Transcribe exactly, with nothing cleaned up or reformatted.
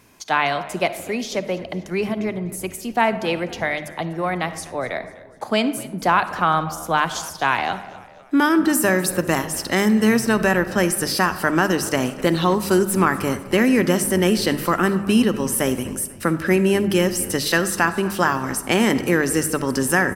style to get free shipping and three hundred sixty-five day returns on your next order. Quince.com slash style. Mom deserves the best, and there's no better place to shop for Mother's Day than Whole Foods Market. They're your destination for unbeatable savings, from premium gifts to show-stopping flowers and irresistible desserts.